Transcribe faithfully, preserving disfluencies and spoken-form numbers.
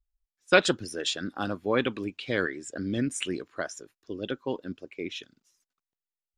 Such a position unavoidably carries immensely oppressive political implications.